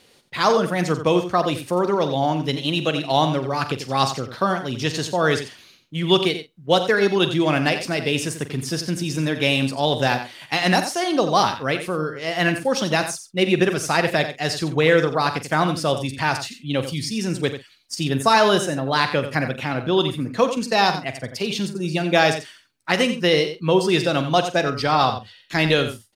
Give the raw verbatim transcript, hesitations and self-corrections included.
Paolo and Franz are both probably further along than anybody on the Rockets roster currently, just as far as you look at what they're able to do on a night-to-night basis, the consistencies in their games, all of that. And that's saying a lot, right? For and unfortunately, that's maybe a bit of a side effect as to where the Rockets found themselves these past, you know, few seasons with Stephen Silas and a lack of kind of accountability from the coaching staff and expectations for these young guys. I think that Mosley has done a much better job kind of